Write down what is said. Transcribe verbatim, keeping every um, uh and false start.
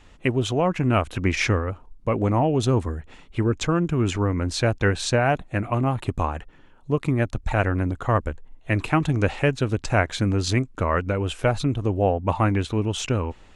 It was large enough to be sure, but when all was over, he returned to his room and sat there sad and unoccupied, looking at the pattern in the carpet, and counting the heads of the tacks in the zinc guard that was fastened to the wall behind his little stove.